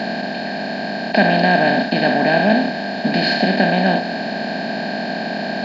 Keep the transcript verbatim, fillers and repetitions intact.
Caminaven i devoraven distretament el